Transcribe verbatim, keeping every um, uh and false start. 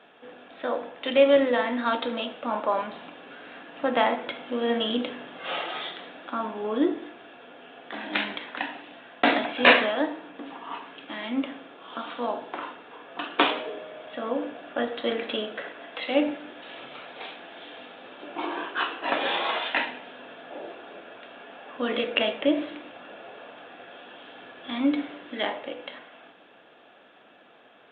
So today we'll learn how to make pom-poms. For that you will need a wool and a scissor and a fork. So first we'll take thread hold it like this and wrap it.